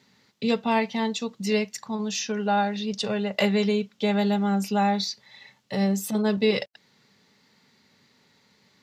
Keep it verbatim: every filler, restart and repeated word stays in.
yaparken çok direkt konuşurlar. Hiç öyle eveleyip gevelemezler. Ee, sana bir